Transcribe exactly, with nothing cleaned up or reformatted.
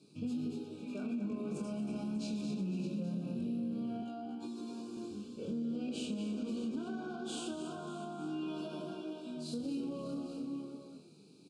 让我再看清你的脸，眼泪水红了双眼，所以我